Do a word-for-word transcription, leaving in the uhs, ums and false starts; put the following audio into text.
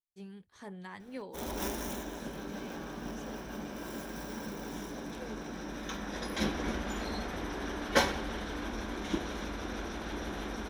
已经很难有了。